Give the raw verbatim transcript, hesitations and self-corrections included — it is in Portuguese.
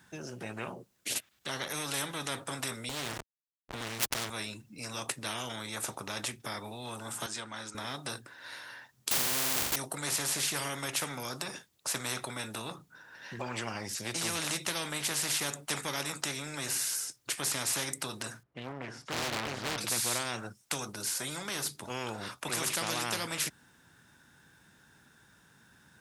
entendeu? Cara, eu lembro da pandemia, quando a gente estava em, em lockdown e a faculdade parou, não fazia mais nada, que eu comecei a assistir How I Met Your Mother, que você me recomendou. Bom demais, vi tudo. E eu literalmente assisti a temporada inteira em um mês. Tipo assim, a série toda. Em um mês? Todas as outras temporadas? Todas, em um mês, pô. Oh, Porque eu, eu estava literalmente